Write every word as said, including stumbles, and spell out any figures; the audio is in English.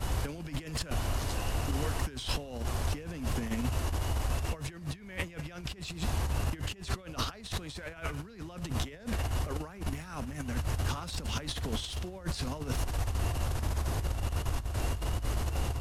then we'll begin to work this whole giving thing. Or if you're do marry, you have young kids, you, your kids grow into high school, you say, I would really love to give, but right now, man, the cost of high school sports and all the